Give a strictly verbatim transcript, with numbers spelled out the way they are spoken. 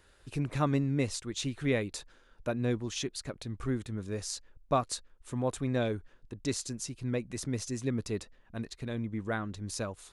He can come in mist which he create. That noble ship's captain proved him of this, but, from what we know, the distance he can make this mist is limited, and it can only be round himself.